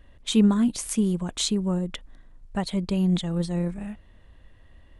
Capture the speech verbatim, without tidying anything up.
She might see what she would, but her danger was over.